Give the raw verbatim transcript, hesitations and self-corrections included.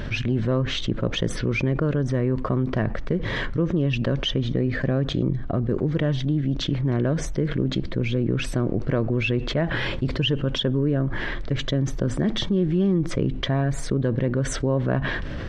możliwości poprzez różnego rodzaju kontakty również dotrzeć do ich rodzin, aby uwrażliwić ich na los tych ludzi, którzy już są u progu życia i którzy potrzebują dość często znacznie więcej czasu, dobrego słowa,